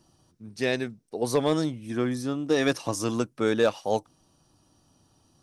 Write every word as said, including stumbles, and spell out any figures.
Yani o zamanın Eurovision'da evet hazırlık böyle halk